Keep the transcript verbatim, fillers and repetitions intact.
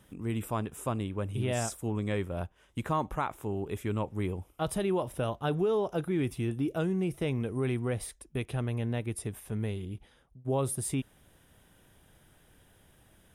really find it funny when he's yeah. falling over. You can't pratfall if you're not real. I'll tell you what, Phil, I will agree with you. The only thing that really risked becoming a negative for me was the C